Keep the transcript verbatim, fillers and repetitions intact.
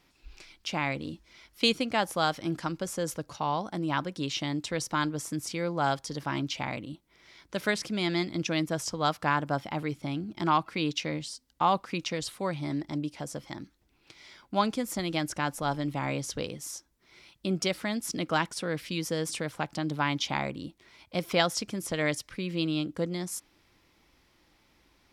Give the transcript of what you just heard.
Charity. Faith in God's love encompasses the call and the obligation to respond with sincere love to divine charity. The first commandment enjoins us to love God above everything and all creatures, all creatures for him and because of him. One can sin against God's love in various ways. Indifference neglects or refuses to reflect on divine charity. It fails to consider its prevenient goodness